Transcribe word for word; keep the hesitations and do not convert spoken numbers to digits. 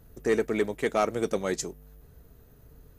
തേലപ്പള്ളി മുഖ്യ കാർമ്മികത്വം വഹിച്ചു.